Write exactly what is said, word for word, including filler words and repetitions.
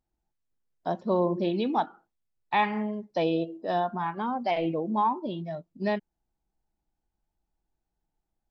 Ờ, Thường thì nếu mà ăn tiệc ờ, mà nó đầy đủ món thì được, nên